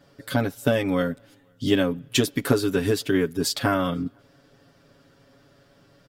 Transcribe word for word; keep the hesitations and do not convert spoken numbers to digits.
kind of thing where, you know, just because of the history of this town,